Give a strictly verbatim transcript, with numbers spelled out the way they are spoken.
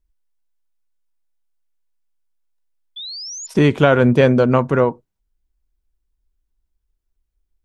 Sí, claro, entiendo, no, pero